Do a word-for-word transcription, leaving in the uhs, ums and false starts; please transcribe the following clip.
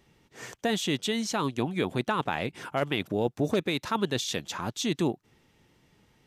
但是真相永远会大白，而美国不会被他们的审查制度